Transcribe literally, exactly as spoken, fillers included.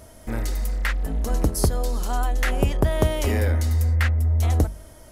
Man. Been working so hard lately. Yeah.